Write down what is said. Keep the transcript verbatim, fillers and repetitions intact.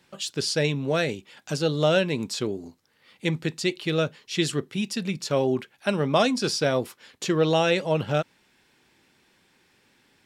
much the same way as a learning tool. In particular, she is repeatedly told and reminds herself to rely on her